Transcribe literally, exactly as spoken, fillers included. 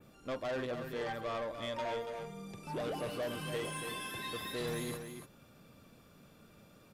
Nope, I already have a fairy in a bottle, and I have some other stuff, so I'll just take the fairy.